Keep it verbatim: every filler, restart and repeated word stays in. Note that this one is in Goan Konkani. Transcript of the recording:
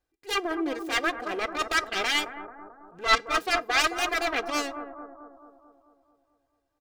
इतलें म्हूण मिरसांगो घालो पोटाक हाडात, ब्लड प्रेशर वाडलें मरे म्हाजें.